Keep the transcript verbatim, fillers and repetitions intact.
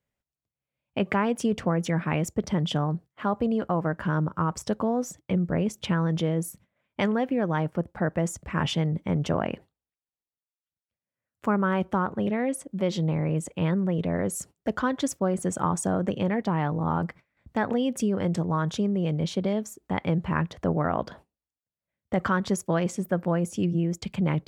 It guides you towards your highest potential, helping you overcome obstacles, embrace challenges, and live your life with purpose, passion, and joy. For my thought leaders, visionaries, and leaders, the conscious voice is also the inner dialogue that leads you into launching the initiatives that impact the world. The conscious voice is the voice you use to connect